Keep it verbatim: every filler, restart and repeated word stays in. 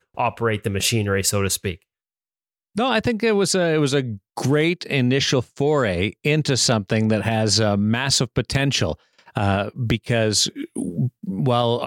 operate the machinery, so to speak. No, I think it was a it was a great initial foray into something that has a massive potential. Uh, because while